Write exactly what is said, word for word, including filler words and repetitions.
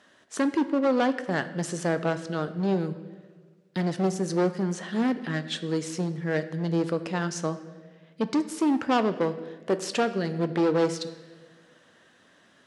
Some people were like that, Missus Arbuthnot knew, and if Missus Wilkins had actually seen her at the medieval castle, it did seem probable that struggling would be a waste of